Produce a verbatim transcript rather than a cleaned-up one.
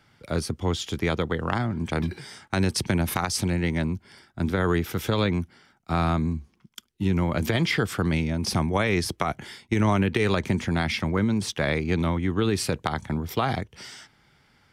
as opposed to the other way around. And and it's been a fascinating and, and very fulfilling um, you know, adventure for me in some ways. But, you know, on a day like International Women's Day, you know, you really sit back and reflect.